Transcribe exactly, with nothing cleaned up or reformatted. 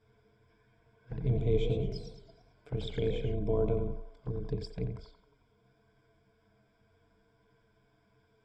impatience, frustration, boredom, all of these things.